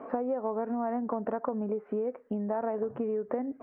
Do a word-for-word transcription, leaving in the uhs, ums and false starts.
Zaie gobernuaren kontrako miliziek indarra eduki duten